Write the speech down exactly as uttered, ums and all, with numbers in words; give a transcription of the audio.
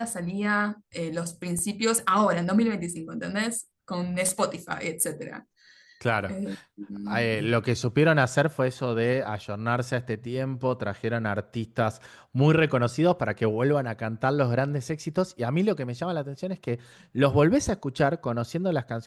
salía eh, los principios ahora, en dos mil veinticinco, ¿entendés? Con Spotify, etcétera. Claro. Eh, eh, lo que supieron hacer fue eso de ayornarse a este tiempo, trajeron artistas muy reconocidos para que vuelvan a cantar los grandes éxitos, y a mí lo que me llama la atención es que los volvés a escuchar conociendo las canciones